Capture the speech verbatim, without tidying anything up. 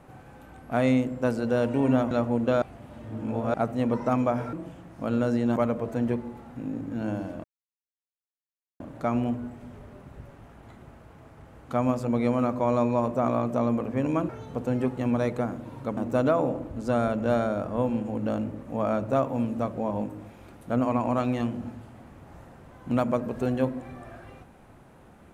Ai tazdaduna la huda, artinya bertambah, wallazina pada petunjuk uh, kamu, kama sebagaimana qala Allah Ta'ala Ta'ala berfirman, petunjuknya mereka tadau zadahum hudan wa atahum taqwahum, dan orang-orang yang mendapat petunjuk